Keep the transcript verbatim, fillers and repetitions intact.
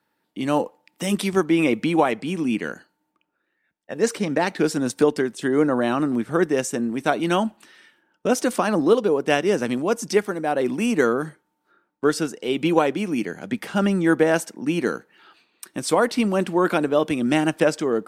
You know, thank you for being a B Y B leader. And this came back to us and has filtered through and around, and we've heard this, and we thought, you know, let's define a little bit what that is. I mean, what's different about a leader versus a B Y B leader, a becoming your best leader? And so our team went to work on developing a manifesto or